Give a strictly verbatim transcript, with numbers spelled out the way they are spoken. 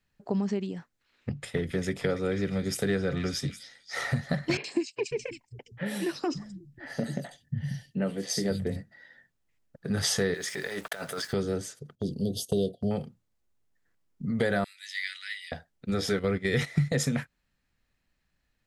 ¿Cómo sería? Ok, pensé que vas a decir me gustaría ser Lucy. No. No, pues fíjate, no sé, es que hay tantas cosas. Pues me gustaría como ver a dónde llega la I A. No sé por qué. Es una...